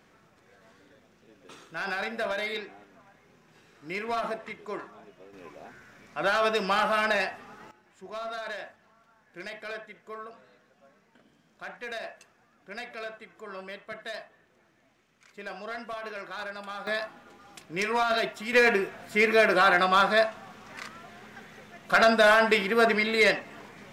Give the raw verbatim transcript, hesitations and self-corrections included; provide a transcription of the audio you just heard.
நான் அறிந்த வரையில் நிர்வாகத்திற்குள், அதாவது மாகாண சுகாதார திணைக்களத்திற்குள்ளும் கட்டிட திணைக்களத்திற்குள்ளும் ஏற்பட்ட சில முரண்பாடுகள் காரணமாக, நிர்வாக சீரேடு சீர்கேடு காரணமாக கடந்த ஆண்டு இருபது மில்லியன்